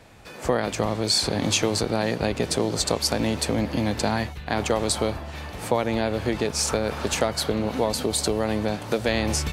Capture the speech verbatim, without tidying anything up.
For our drivers, it ensures that they, they get to all the stops they need to in, in a day. Our drivers were fighting over who gets the, the trucks when, whilst we were still running the, the vans.